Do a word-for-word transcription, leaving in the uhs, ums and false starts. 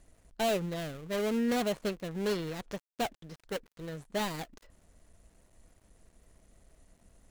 Oh no, they will never think of me after such a description as that.